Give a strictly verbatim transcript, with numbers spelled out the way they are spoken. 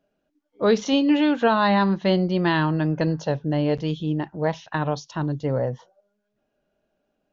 Oes unrhyw rai am fynd i mewn yn gyntaf neu ydy hi'n well aros tan y diwedd?